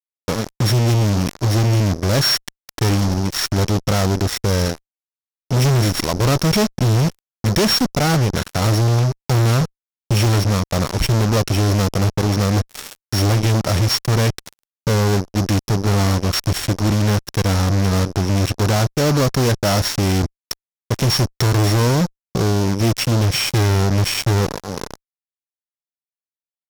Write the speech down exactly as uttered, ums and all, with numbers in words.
uzemněný vlev, který svedl právě do své, můžeme říct, laboratoře, kde se právě nacházela ona železná pana. Ovšem nebyla to železná pana, kterou známe z legend a historek, kdy to byla vlastně figurína, která měla dovnitř bodáky, ale byla to jakási, jakési torzo, větší než, než